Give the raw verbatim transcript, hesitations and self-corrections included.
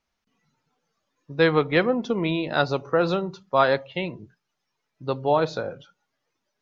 “They were given to me as a present by a king,” the boy said.